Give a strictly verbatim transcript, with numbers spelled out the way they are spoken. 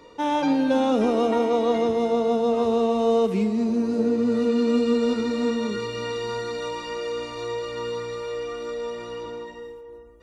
I love you.